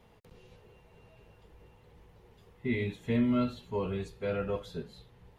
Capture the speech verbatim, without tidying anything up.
He is famous for his paradoxes.